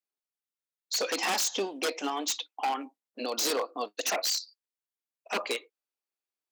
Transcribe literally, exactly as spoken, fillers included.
So it has to get launched on node zero, node the trust. Okay.